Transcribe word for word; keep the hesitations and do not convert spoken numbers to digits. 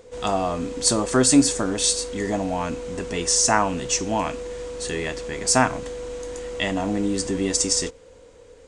Um, so first things first, you're going to want the bass sound that you want. So you have to pick a sound. And I'm going to use the V S T